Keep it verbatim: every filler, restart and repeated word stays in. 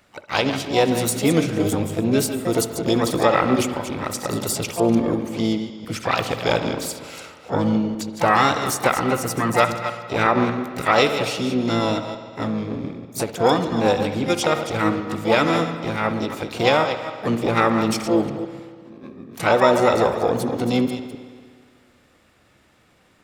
eigentlich eher eine systemische Lösung findest für das Problem, was du gerade angesprochen hast, also dass der Strom irgendwie gespeichert werden muss. Und da ist der Ansatz, dass man sagt, wir haben drei verschiedene ähm, Sektoren in der Energiewirtschaft. Wir haben die Wärme, wir haben den Verkehr und wir haben den Strom. Teilweise, also auch bei uns im Unternehmen,